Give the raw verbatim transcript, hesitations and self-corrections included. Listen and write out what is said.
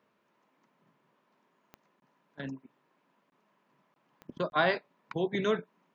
and B. So I hope you know